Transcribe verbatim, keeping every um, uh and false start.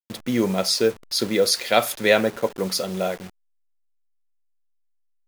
und Biomasse sowie aus Kraft-Wärme-Kopplungsanlagen.